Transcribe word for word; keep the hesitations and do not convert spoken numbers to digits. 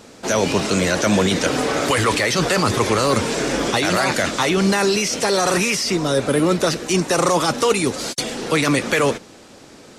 Esta oportunidad tan bonita. Pues lo que hay son temas, procurador. Hay una, hay una lista larguísima de preguntas, interrogatorio. Óigame, pero